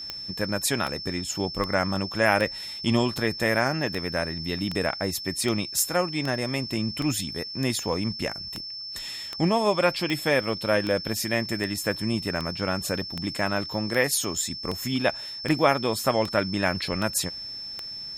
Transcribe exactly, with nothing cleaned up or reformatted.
internazionale per il suo programma nucleare. Inoltre Teheran deve dare il via libera a ispezioni straordinariamente intrusive nei suoi impianti. Un nuovo braccio di ferro tra il Presidente degli Stati Uniti e la maggioranza repubblicana al Congresso si profila riguardo stavolta al bilancio nazionale.